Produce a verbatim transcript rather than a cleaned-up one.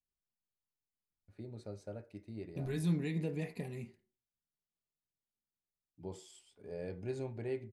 في مسلسلات كتير يعني. بريزون بريك ده بيحكي عن ايه؟ بص، بريزون بريك